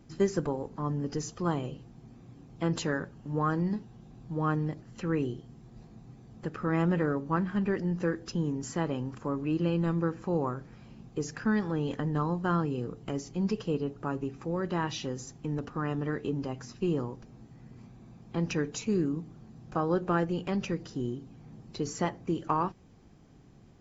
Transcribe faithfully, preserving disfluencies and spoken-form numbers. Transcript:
visible on the display. Enter one one three. The parameter one hundred thirteen setting for relay number four is currently a null value as indicated by the four dashes in the parameter index field. Enter two followed by the Enter key to set the off